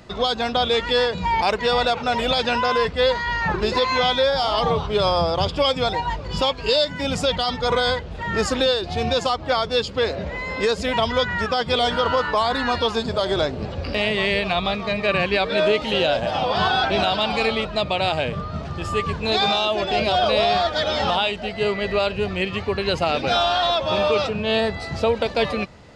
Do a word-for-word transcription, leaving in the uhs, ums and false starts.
भगवा झंडा लेके आरपीआई वाले अपना नीला झंडा लेके, बीजेपी वाले और राष्ट्रवादी वाले सब एक दिल से काम कर रहे हैं। इसलिए शिंदे साहब के आदेश पे ये सीट हम लोग जिता के लाएंगे और बहुत भारी मतों से जिता के लाएंगे। ये नामांकन का रैली आपने देख लिया है, ये नामांकन रैली इतना बड़ा है, इससे कितने गुना वोटिंग अपने महायुति के उम्मीदवार जो मीर जी कोटेचा साहब है उनको चुनने सौ टक्का चुन